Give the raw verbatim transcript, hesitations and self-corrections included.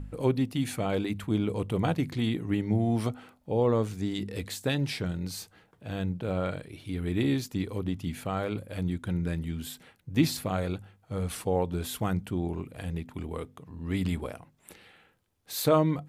O D T file, it will automatically remove all of the extensions, and uh, here it is, the O D T file, and you can then use this file uh, for the Swan tool, and it will work really well. Some